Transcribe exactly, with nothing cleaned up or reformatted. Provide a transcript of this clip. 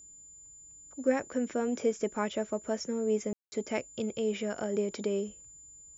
Grab confirmed his departure for personal reasons to tech in Asia earlier today